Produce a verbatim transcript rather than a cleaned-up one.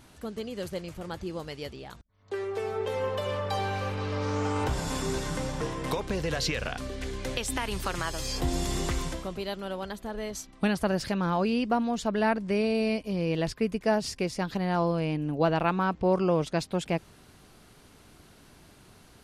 Contenidos del informativo Mediodía. COPE de la Sierra. Estar informados. Con Pilar Nuero, buenas tardes. Buenas tardes, Gemma. Hoy vamos a hablar de eh, las críticas que se han generado en Guadarrama por los gastos que ha